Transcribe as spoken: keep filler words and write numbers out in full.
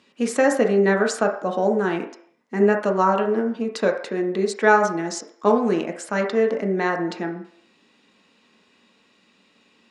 He says that he never slept the whole night, and that the laudanum he took to induce drowsiness only excited and maddened him.